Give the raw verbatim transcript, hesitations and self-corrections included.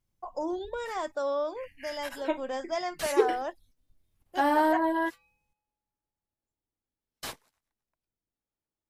Un maratón de las locuras del emperador. Ah,